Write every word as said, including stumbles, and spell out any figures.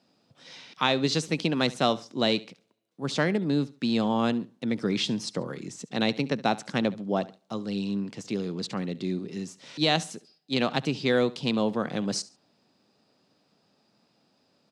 I was just thinking to myself, like, we're starting to move beyond immigration stories. And I think that that's kind of what Elaine Castillo was trying to do is, yes, you know, Atahiro came over and was